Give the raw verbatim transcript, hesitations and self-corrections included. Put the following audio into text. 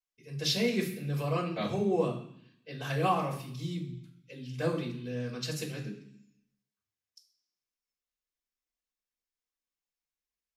انت شايف ان فاران أه. هو اللي هيعرف يجيب الدوري لمانشستر يونايتد؟